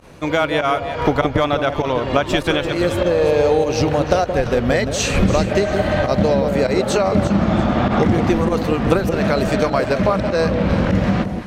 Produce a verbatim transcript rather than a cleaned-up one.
Ungaria cu campioana de acolo, la ce să ne așteptăm? Este o jumătate de meci, practic, a doua va fi aici. Obiectivul nostru, vrem să ne calificăm mai departe.